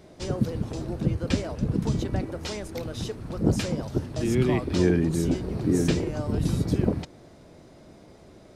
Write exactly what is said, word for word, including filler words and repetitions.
Beauty, beauty, dude. Beauty.